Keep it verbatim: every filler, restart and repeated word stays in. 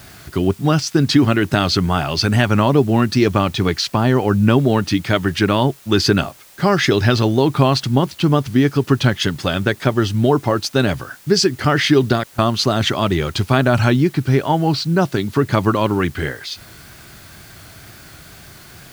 with less than two hundred thousand miles and have an auto warranty about to expire or no warranty coverage at all? Listen up. CarShield has a low-cost month-to-month vehicle protection plan that covers more parts than ever. Visit carshield dot com slash audio to find out how you could pay almost nothing for covered auto repairs.